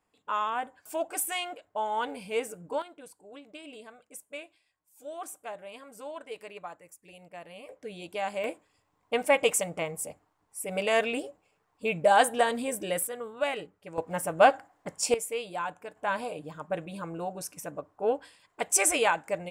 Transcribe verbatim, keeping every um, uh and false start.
Are focusing on his going to school daily, हम इस पे फोर्स कर रहे हैं, हम जोर देकर ये बात एक्सप्लेन कर रहे हैं, तो ये क्या है, एम्फेटिक सेंटेंस है। Similarly he does learn his lesson well, कि वो अपना सबक अच्छे से याद करता है। यहाँ पर भी हम लोग उसके सबक को अच्छे से याद करने